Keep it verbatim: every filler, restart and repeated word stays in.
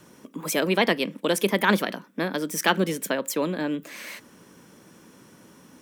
muss ja irgendwie weitergehen. Oder es geht halt gar nicht weiter. Ne? Also es gab nur diese zwei Optionen. Ähm,